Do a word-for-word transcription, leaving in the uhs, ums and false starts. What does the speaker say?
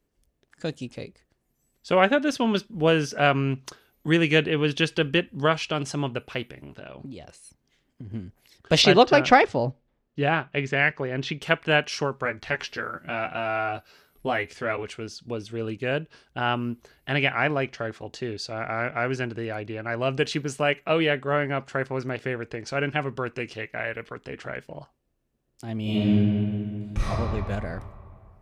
Cookie cake. So I thought this one was was um, really good. It was just a bit rushed on some of the piping, though. Yes. Mm-hmm. But she but, looked like uh, trifle. Yeah, exactly. And she kept that shortbread texture uh, uh, like throughout, which was was really good. Um, and again, I like trifle too. So I, I was into the idea. And I love that she was like, oh yeah, growing up, trifle was my favorite thing. So I didn't have a birthday cake. I had a birthday trifle. I mean, probably better.